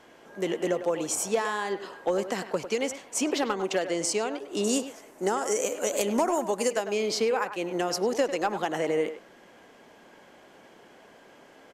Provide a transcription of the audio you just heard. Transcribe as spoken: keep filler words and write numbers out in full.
de lo, de lo policial o de estas cuestiones siempre llaman mucho la atención y ¿no? el morbo un poquito también lleva a que nos guste o tengamos ganas de leer.